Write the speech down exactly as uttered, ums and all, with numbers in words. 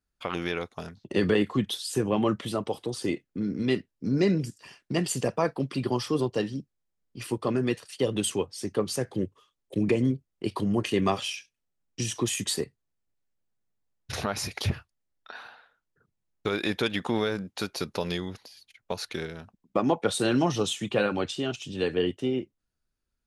pour arriver là quand même. Eh ben écoute, c'est vraiment le plus important, c'est même, même, même si t'as pas accompli grand-chose dans ta vie, il faut quand même être fier de soi. C'est comme ça qu'on qu'on gagne et qu'on monte les marches jusqu'au succès. Ouais, c'est clair. Toi- Et toi, du coup, ouais, toi, t- t'en es où? Tu penses que... Bah moi, personnellement, j'en suis qu'à la moitié, hein, je te dis la vérité.